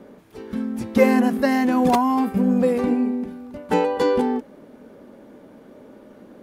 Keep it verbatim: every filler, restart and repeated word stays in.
Take anything you want from me.